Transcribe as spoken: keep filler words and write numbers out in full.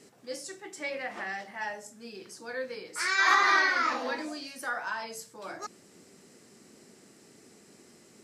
Mister Potato Head has these. What are these? Eyes. And what do we use our eyes for?